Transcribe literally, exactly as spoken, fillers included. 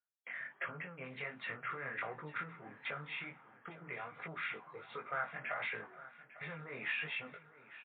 崇祯年间曾出任饶州知府、江西都粮副使和四川按察使，任内实行